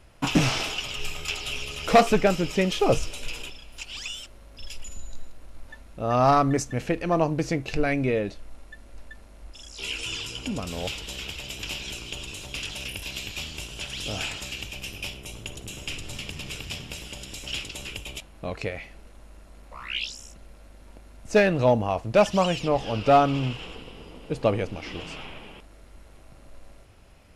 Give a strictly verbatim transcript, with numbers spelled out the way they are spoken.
Kostet ganze zehn Schuss. Ah, Mist. Mir fehlt immer noch ein bisschen Kleingeld. Immer noch. Okay. Zellenraumhafen. Das mache ich noch und dann ist, glaube ich, erstmal Schluss.